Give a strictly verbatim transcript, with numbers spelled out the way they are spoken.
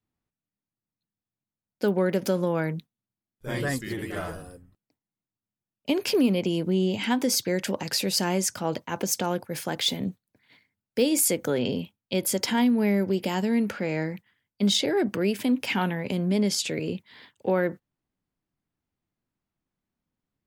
The word of the Lord. Thanks, Thanks be to God. In community, we have this spiritual exercise called apostolic reflection. Basically, it's a time where we gather in prayer and share a brief encounter in ministry or